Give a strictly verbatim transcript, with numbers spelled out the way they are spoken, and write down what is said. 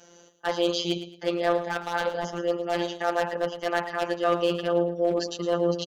A gente tem é um trabalho, nós fazemos, a gente trabalha, nós temos na casa de alguém que é o host, né? Host